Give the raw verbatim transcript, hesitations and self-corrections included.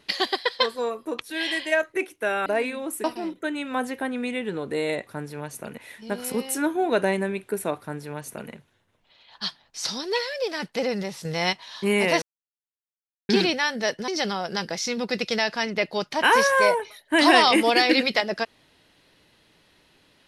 そうそう、途中で出会ってきた大うん。王星、本はい。当に間近に見れるので感じましたね。へなんかそっちの方え。がダイナミックさは感じましたね。あ、そんな風になってるんですね。ええ、私、うん。きりなんだ、忍者のなんか親睦的な感じでこうタッあチしてあ、はいパワーをもはい。らえるみたいな感